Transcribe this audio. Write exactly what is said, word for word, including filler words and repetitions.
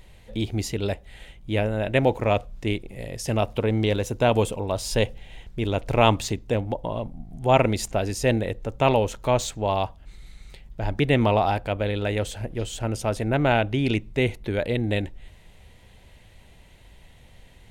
ihmisille. Ja demokraattisenaattorin mielessä tämä voisi olla se, millä Trump sitten varmistaisi sen, että talous kasvaa vähän pidemmällä aikavälillä, jos, jos hän saisi nämä diilit tehtyä ennen